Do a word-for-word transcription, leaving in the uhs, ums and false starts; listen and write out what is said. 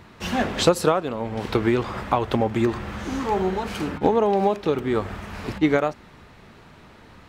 Šta si radio na ovom automobilu? automobilu? Umro mu motor. Umro mu motor bio. I ti ga ras...